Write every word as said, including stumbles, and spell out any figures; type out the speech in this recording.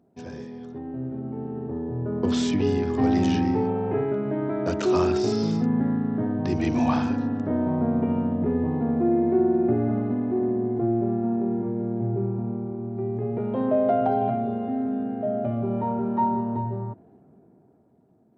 Poursuivre léger la trace des mémoires.